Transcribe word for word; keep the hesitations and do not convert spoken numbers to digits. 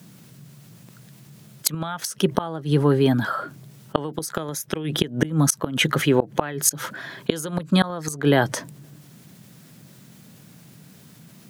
Тьма вскипала в его венах, выпускала струйки дыма с кончиков его пальцев и замутняла взгляд.